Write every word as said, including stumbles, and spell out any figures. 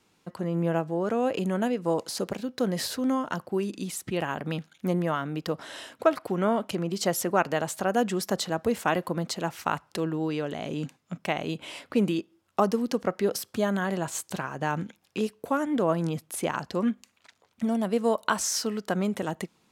con il mio lavoro e non avevo soprattutto nessuno a cui ispirarmi nel mio ambito, qualcuno che mi dicesse guarda la strada giusta ce la puoi fare come ce l'ha fatto lui o lei, ok? Quindi ho dovuto proprio spianare la strada e quando ho iniziato non avevo assolutamente la tecnologia